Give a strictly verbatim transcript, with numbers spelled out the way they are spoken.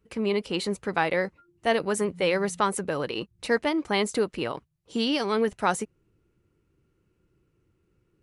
communications provider that it wasn't their responsibility. Turpin plans to appeal. He, along with prosecutors,